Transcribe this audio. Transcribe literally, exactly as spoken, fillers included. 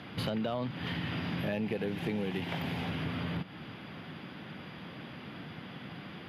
sundown and get everything ready.